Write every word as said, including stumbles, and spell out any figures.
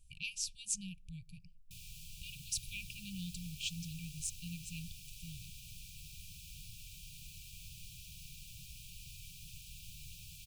The ice was not broken, but it was cracking in all directions under this unexampled flow.